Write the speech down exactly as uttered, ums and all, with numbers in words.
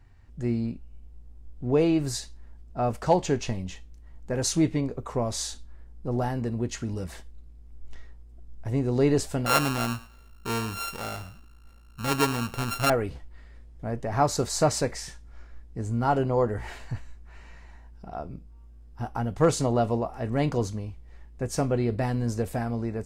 the waves of culture change that are sweeping across the land in which we live. I think the latest phenomenon is uh, Meghan and Prince Harry. Right, the House of Sussex is not in order. um, on a personal level, it rankles me that somebody abandons their family, that